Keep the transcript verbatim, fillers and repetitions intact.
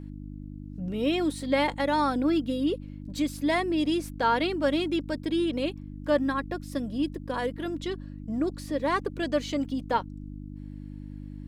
में उसलै हैरान होई गेई जिसलै मेरी सतारें ब'रें दी भतरीऽ ने कर्नाटक संगीत कार्यक्रम च नुक्स रैह्त प्रदर्शन कीता।